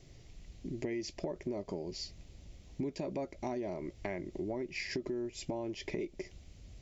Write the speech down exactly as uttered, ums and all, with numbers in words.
braised pork knuckles, murtabak ayam, and white sugar sponge cake.